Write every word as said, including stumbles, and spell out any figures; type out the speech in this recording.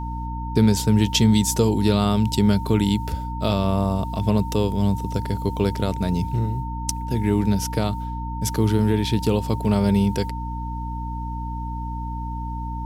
Si myslím, že čím víc toho udělám, tím jako líp a, a ono, to, ono to tak jako kolikrát není. Hmm. Takže už dneska, dneska už vím, že když je tělo fakt unavený, tak